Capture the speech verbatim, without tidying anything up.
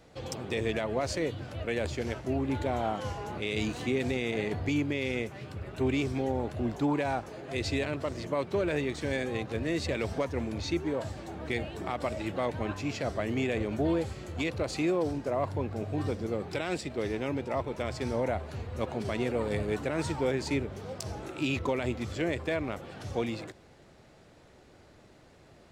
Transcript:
Desde la U A C E, Relaciones Públicas, eh, Higiene, Pyme, Turismo, Cultura, es decir, han participado todas las direcciones de intendencia, los cuatro municipios que ha participado Conchilla, Palmira y Ombúe, y esto ha sido un trabajo en conjunto entre todos. Tránsito, el enorme trabajo que están haciendo ahora los compañeros de, de tránsito, es decir, y con las instituciones externas, policía.